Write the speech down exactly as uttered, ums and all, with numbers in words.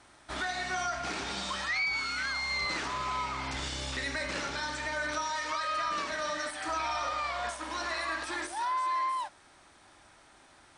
Can you make an imaginary line right down the middle of this crowd and split it into two sections?